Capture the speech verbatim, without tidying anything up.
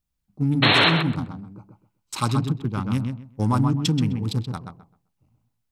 국민들 세 분 나갔는가 사전투표장에 오만 육천 명이 오셨다고